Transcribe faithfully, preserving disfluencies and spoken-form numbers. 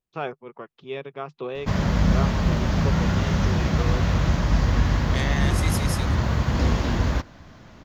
¿sabes? Por cualquier gasto extra, trabajo, algún inconveniente y todo eso. Eh, sí, sí, sí.